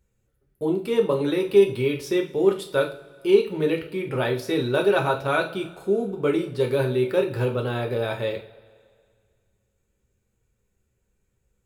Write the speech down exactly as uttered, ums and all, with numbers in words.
उनके बंगले के गेट से पोर्च तक एक मिनट की ड्राइव से लग रहा था कि खूब बड़ी जगह लेकर घर बनाया गया है।